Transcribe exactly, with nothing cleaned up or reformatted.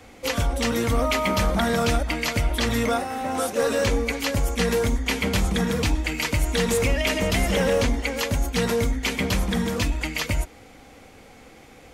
To the rock, I am to the back. Skeleton, skeleton, skeleton, skeleton, skeleton.